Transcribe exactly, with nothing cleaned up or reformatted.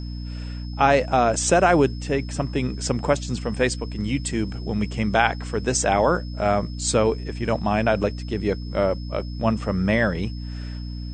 I uh, said I would take something, some questions from Facebook and YouTube when we came back for this hour. Um, so if you don't mind, I'd like to give you a, a, a one from Mary.